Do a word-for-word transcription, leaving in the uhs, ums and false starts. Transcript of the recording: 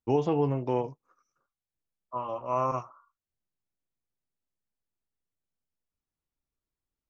누워서 보는 거, 아, 아,